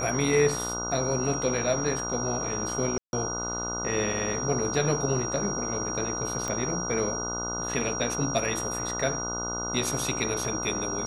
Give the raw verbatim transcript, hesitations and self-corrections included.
Para mí es algo no tolerable, es como el suelo, eh, bueno, ya no comunitario, porque los británicos se salieron, pero Gibraltar es un paraíso fiscal y eso sí que no se entiende muy bien.